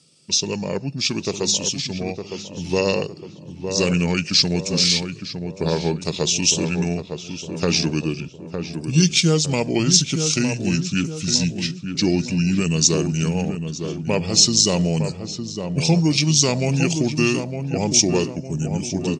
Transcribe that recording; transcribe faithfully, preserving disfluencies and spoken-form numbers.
مثلا مربوط میشه به تخصص شما و زمینه‌هایی که شما توش به هر حال تخصص دارین و تجربه دارین. یکی از مباحثی که خیلی توی فیزیک جادویی به نظر میاد مبحث زمانه. میخوام راجع به زمان یه خورده با هم صحبت بکنیم، یه خورده